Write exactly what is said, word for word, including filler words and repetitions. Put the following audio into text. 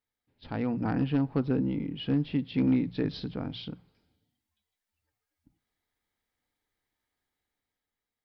采用男生或者女生去经历这次转世。